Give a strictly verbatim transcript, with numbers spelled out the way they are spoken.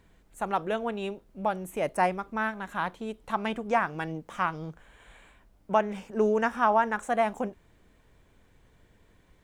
สำหรับเรื่องวันนี้บอลเสียใจมากๆนะคะที่ทำให้ทุกอย่างมันพังบอลรู้นะคะว่านักแสดงคน